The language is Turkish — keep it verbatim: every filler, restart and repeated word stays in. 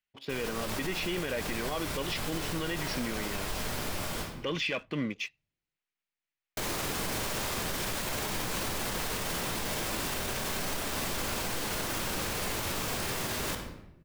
Çok severim abi. Bir de şeyi merak ediyorum abi, dalış konusunda ne düşünüyorsun ya? Dalış yaptın mı hiç?